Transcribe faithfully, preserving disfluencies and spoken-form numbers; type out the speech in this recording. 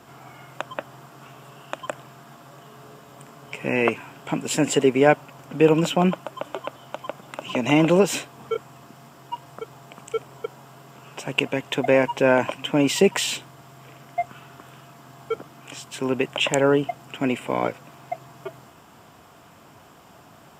Okay, pump the sensitivity up a bit on this one. You can handle it. Take it back to about uh, twenty-six. Still a bit chattery. twenty-five.